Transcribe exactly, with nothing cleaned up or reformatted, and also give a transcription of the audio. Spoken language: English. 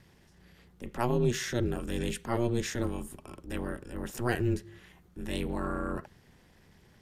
They probably shouldn't have. They they probably should have. Uh, they were they were threatened. They were